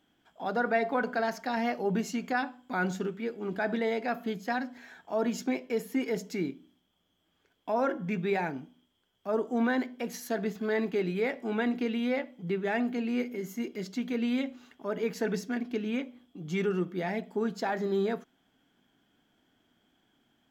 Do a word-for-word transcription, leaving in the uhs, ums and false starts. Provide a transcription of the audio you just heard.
Other backward class का है OBC का पाँच सौ रुपये, उनका भी लगेगा फीस चार्ज। और इसमें एससी एसटी और दिव्यांग और वुमेन एक्स सर्विसमैन के लिए, वुमेन के लिए, दिव्यांग के लिए, एससी एसटी के लिए और एक सर्विसमैन के लिए जीरो रुपया है, कोई चार्ज नहीं है।